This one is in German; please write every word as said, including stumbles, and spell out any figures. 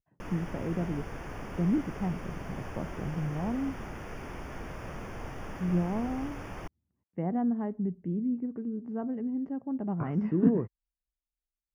Michael W. Ja, nie bekannt, das kann ich mir vorstellen. Den Morgen, ja, wäre dann halt mit Baby gesammelt im Hintergrund, aber Ach rein. so.